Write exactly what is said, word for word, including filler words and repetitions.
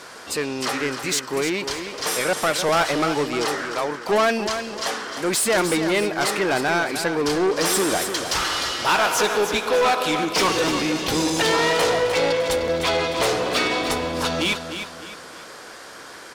diren diskoei errepasoa emango dio. Gaurkoan noizean beinen azken lana izango dugu entzungai. Baratzeko bikoak hiru txorten ditu.